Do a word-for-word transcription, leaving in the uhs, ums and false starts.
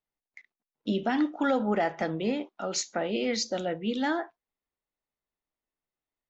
Hi van col·laborar també els paers de la vila.